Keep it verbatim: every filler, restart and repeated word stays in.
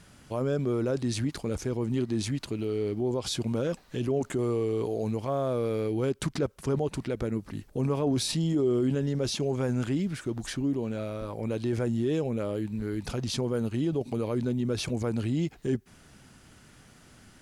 On aura même là des huîtres, on a fait revenir des huîtres de Beauvoir-sur-Mer. Et donc euh, on aura euh, ouais, toute la, vraiment toute la panoplie. On aura aussi euh, une animation vannerie, parce qu'à Bouxrulle on a, on a des vanniers, on a une, une tradition vannerie, donc on aura une animation vannerie. Et